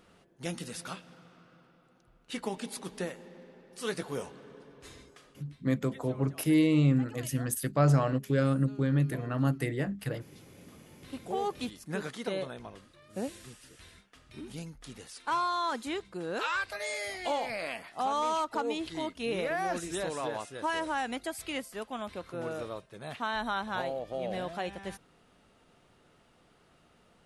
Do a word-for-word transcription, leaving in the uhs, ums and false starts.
元気ですか？飛行機作って連れてこよう。Me tocó porque el semestre pasado no pude, no pude meter una materia que era... 飛行機作ってなんか聞いたことない今の。え？元気ですか？ああ、塾？あー、トリー！ああ、紙飛行機。イエス、イエス、はいはい、めっちゃ好きですよこの曲。曇り空ってね。はいはいはい。夢を書いたテスト。